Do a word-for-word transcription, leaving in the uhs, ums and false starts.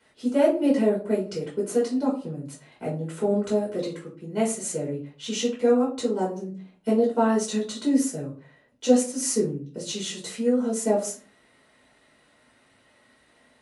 He then made her acquainted with certain documents and informed her that it would be necessary she should go up to London, and advised her to do so just as soon as she should feel herself